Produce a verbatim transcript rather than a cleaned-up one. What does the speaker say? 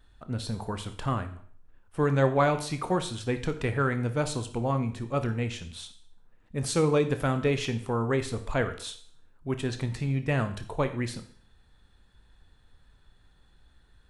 in the same course of time, for in their wild sea courses they took to harrying the vessels belonging to other nations, and so laid the foundation for a race of pirates, which has continued down to quite recent.